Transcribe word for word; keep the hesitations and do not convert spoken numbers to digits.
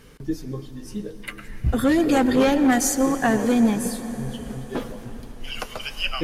C'est moi qui décide. Rue Gabriel Massot à Venesse.